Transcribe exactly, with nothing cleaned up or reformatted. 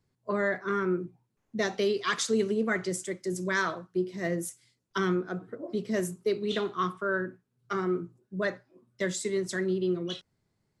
or um, that they actually leave our district as well, because um, uh, because they, we don't offer um, what their students are needing or what